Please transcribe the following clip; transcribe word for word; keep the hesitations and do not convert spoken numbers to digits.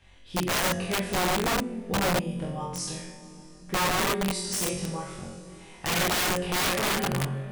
He doesn't care for you or me, the monster. Grandmother used to say to Marfa, and he doesn't care for anyone.